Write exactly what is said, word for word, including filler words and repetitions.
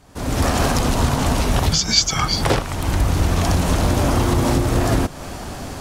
Was ist das?